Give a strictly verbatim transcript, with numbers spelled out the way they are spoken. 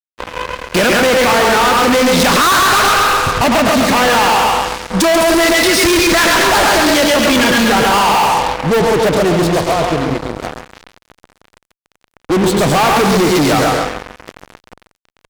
कि रब्बे कायनात ने यहाँ तक अब दिखाया जो उसने किसी पैगंबर के लिए कभी न किया था, वो कुछ अपने मुस्तफा के लिए किया, वो मुस्तफा के लिए किया।